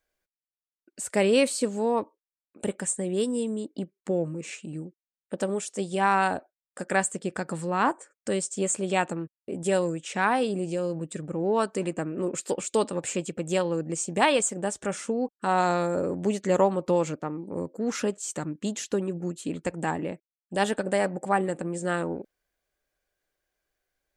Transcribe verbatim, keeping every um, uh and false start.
Скорее всего, прикосновениями и помощью. Потому что я как раз-таки как Влад, то есть если я там делаю чай или делаю бутерброд, или там, ну, что- что-то вообще типа делаю для себя, я всегда спрошу, а, будет ли Рома тоже там э, кушать, там пить что-нибудь или так далее. Даже когда я буквально там, не знаю,